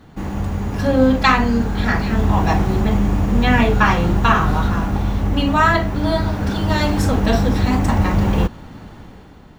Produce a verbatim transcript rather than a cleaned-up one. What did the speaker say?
คือการหาทางออกแบบนี้มันง่ายไปหรือเปล่าอะคะมินว่าเรื่องที่ง่ายที่สุดก็คือแค่จัดการตัวเอง